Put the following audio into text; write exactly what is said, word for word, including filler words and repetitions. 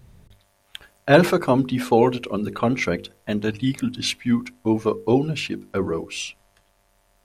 Alphacom defaulted on the contract and a legal dispute over ownership arose.